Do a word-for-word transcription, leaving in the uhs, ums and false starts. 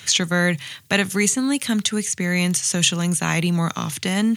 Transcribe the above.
extrovert, but have recently come to experience social anxiety more often.